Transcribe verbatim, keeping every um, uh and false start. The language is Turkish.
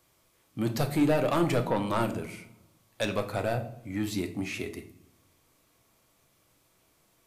Müttakiler ancak onlardır. El-Bakara yüz yetmiş yedi.